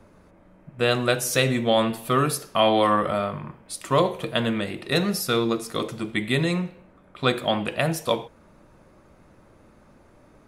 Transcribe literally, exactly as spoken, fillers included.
Then let's say we want first our um, stroke to animate in. So let's go to the beginning, click on the end stop.